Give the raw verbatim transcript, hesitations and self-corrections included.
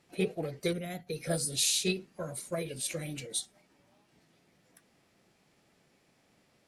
people to do that because the sheep are afraid of strangers.